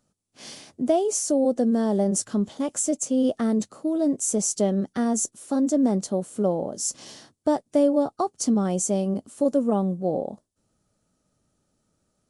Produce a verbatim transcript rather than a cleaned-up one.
They saw the Merlin's complexity and coolant system as fundamental flaws, but they were optimizing for the wrong war.